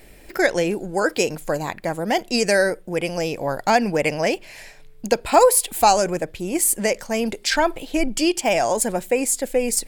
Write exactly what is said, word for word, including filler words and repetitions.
secretly working for that government, either wittingly or unwittingly. The Post followed with a piece that claimed Trump hid details of a face-to-face